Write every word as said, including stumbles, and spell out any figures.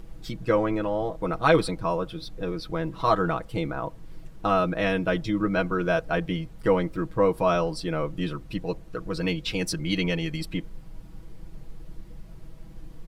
keep going and all. When I was in college, it was, it was when Hot or Not came out. Um, and I do remember that I'd be going through profiles, you know, these are people, there wasn't any chance of meeting any of these people